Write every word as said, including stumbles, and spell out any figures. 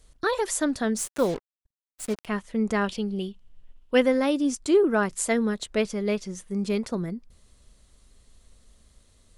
"I have sometimes thought," said Catherine doubtingly, "whether ladies do write so much better letters than gentlemen."